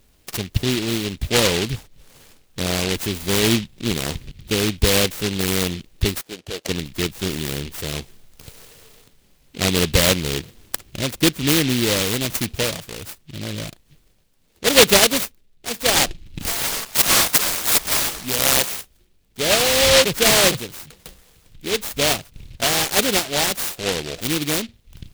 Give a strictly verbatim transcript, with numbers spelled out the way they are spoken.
completely implode, uh, which is very, you know, very bad for me, and Pigskin picking a good for, you know, so I'm in a bad mood. That's good for me in the uh, N F C playoff race. I know that. Anyway, Chargers, nice job. Yes. Go Chargers. Good stuff. Uh, I did not watch. Horrible. Any of the game?